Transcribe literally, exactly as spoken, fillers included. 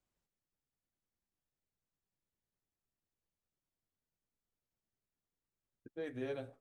Que doideira.